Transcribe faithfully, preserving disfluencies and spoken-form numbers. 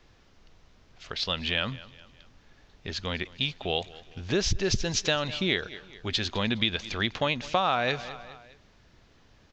for Slim Jim is going to equal this distance down here, which is going to be the three point five